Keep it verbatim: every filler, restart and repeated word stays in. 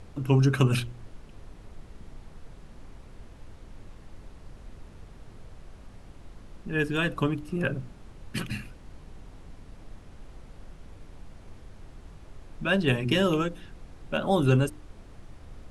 Atomcu kalır. Evet, gayet komikti ya. Bence yani genel olarak ben on üzerinden